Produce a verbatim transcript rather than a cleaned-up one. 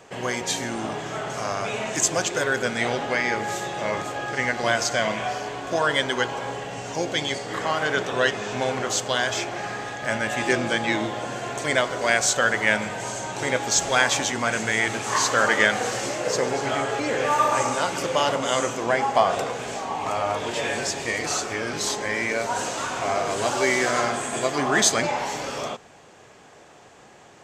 way to, uh, it's much better than the old way of, of putting a glass down, pouring into it, hoping you caught it at the right moment of splash, and if you didn't, then you clean out the glass, start again, clean up the splashes you might have made, start again. So what we do here, I knock the bottom out of the right bottle, uh, which in this case is a, uh, a lovely, uh, lovely Riesling.